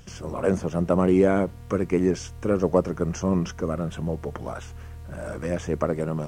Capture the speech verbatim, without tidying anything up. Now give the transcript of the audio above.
Lorenzo Santamaría per aquelles tres o quatre cançons que varen ser molt populars. Eh, ve a ser Para que no me